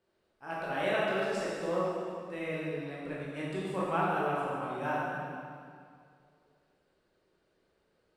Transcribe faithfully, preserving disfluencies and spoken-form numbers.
atraer a todo ese sector del emprendimiento informal a la formalidad, ¿no?